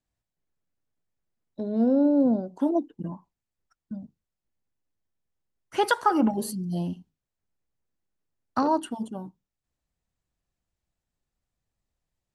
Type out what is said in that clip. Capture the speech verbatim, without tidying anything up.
오, 그런 것도 좋아. 응. 쾌적하게 먹을 수 있네. 아, 좋아, 좋아.